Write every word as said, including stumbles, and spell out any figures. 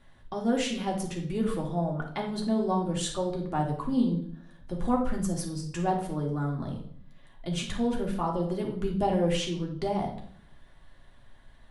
Although she had such a beautiful home and was no longer scolded by the queen, the poor princess was dreadfully lonely, and she told her father that it would be better if she were dead.